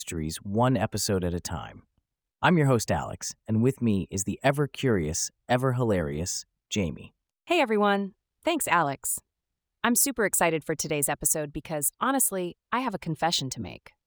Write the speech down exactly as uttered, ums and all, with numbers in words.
Mysteries one episode at a time. I'm your host, Alex, and with me is the ever-curious, ever-hilarious Jamie. Hey, everyone. Thanks, Alex. I'm super excited for today's episode because, honestly, I have a confession to make.